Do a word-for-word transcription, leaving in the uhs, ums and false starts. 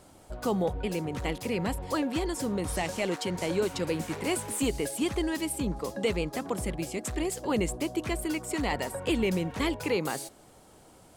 como Elemental Cremas o envíanos un mensaje al ochenta y ocho veintitrés setenta y siete noventa y cinco. De venta por servicio express o en estéticas seleccionadas. Elemental Cremas.